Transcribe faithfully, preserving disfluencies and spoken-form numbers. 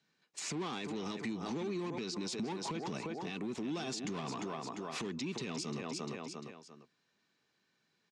Thrive will help you grow your business more quickly and with less drama. For details on the